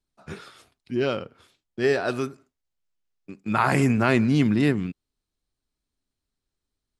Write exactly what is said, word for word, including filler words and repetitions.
Ja. Nee, also, nein, nein, nie im Leben.